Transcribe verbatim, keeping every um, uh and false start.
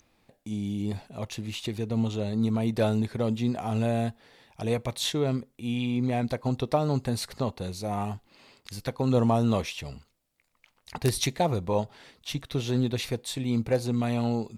I oczywiście wiadomo, że nie ma idealnych rodzin, ale, ale ja patrzyłem i miałem taką totalną tęsknotę za, za taką normalnością. To jest ciekawe, bo ci, którzy nie doświadczyli imprezy, mają